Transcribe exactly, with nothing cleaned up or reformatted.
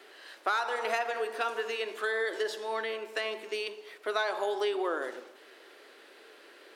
Father in heaven, we come to thee in prayer this morning. Thank thee for thy holy word.